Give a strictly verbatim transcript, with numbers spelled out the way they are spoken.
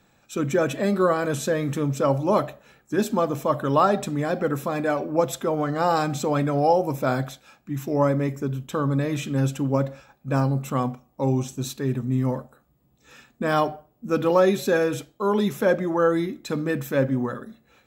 So Judge Engoron is saying to himself, look, this motherfucker lied to me. I better find out what's going on so I know all the facts before I make the determination as to what Donald Trump owes the state of New York. Now, the delay says early February to mid-February.